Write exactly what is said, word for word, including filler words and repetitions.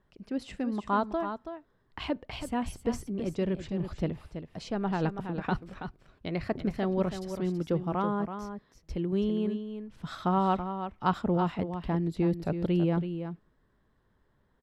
كنت بس تشوفين مقاطع أحب إحساس بس إني أجرب شيء مختلف، أشياء ما لها علاقة في الحفظ. يعني أخذت مثلا ورش تصميم مجوهرات، تلوين، فخار، آخر واحد كان زيوت عطرية.